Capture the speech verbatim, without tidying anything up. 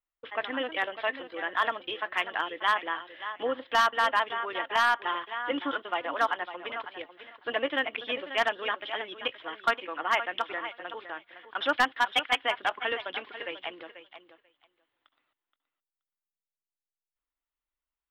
Gott Himmel und Erde und Zeug und so, dann Adam und Eva, Kain und Abel, bla bla. Moses, bla bla, David und Goliath, bla bla. Sintflut und so weiter. Oder auch andersrum, wen interessiert. So in der Mitte dann endlich Jesus, der dann so, ihr habt euch alle lieb, nix was, Kreuzigung, aber halt, dann doch wieder nichts, dann Ostern. Am Schluss ganz krass, sechs sechs sechs und Apokalypse und jüngstes Gericht, Ende.